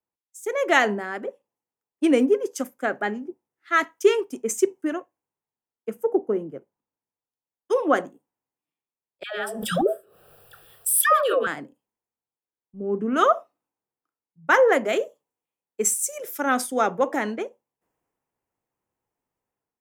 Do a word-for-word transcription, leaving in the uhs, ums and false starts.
Sénégal naaɓe ina njiɗi coftal ɓalli haa teeŋti e sippiro e fuku koyngel. Ɗum waɗi Elhadji Diouf, Sadio Mané, Modou Lo, Balla Gaye e Syll François Bocandé